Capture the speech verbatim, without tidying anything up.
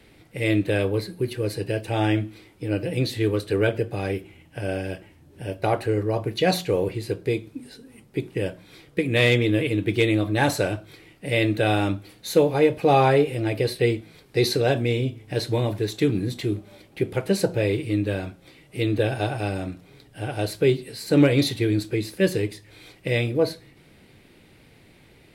and uh, was which was at that time, you know, the institute was directed by uh, uh, Doctor Robert Jastrow. He's a big, big, uh, big name in the in the beginning of NASA, and um, so I applied, and I guess they they select me as one of the students to to participate in the in the uh, um, uh, space summer institute in space physics, and it was.